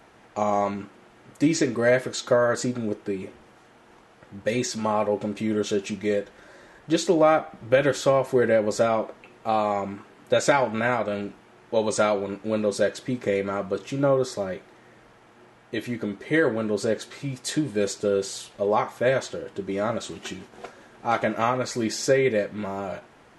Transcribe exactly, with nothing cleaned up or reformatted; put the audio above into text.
Um, decent graphics cards, even with the base model computers that you get. Just a lot better software that was out, um, that's out now than what was out when Windows X P came out. But you notice, like, if you compare Windows X P to Vista, it's a lot faster, to be honest with you. I can honestly say that my